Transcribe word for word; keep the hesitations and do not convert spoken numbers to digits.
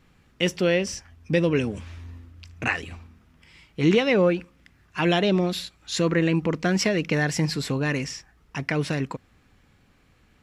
Esto es B W Radio. El día de hoy hablaremos sobre la importancia de quedarse en sus hogares a causa del COVID.